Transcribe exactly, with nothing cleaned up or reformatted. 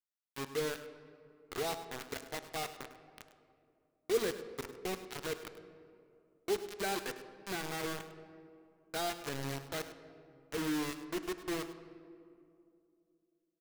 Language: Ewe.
ɖe woaxɔ ɖekɔƒa wole kpɔm ale wobla le nanawo ta ɖenyakpa eye woɖoɖo